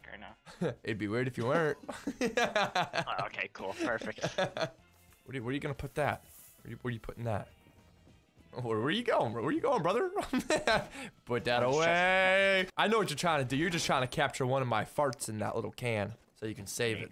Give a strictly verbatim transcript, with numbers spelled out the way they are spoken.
right now. It'd be weird if you weren't. Oh, okay, cool, perfect. Where, do you, where are you gonna put that? Where are you, where are you putting that? Where, where are you going? Where are you going, brother? Put that away. I know what you're trying to do. You're just trying to capture one of my farts in that little can so you can save it.